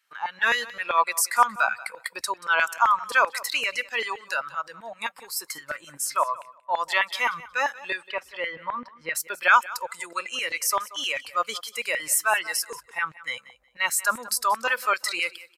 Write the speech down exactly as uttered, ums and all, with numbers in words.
är nöjd med lagets comeback och betonar att andra och tredje perioden hade många positiva inslag. Adrian Kempe, Lucas Raymond, Jesper Bratt och Joel Eriksson Ek var viktiga i Sveriges upphämtning. Nästa motståndare för tre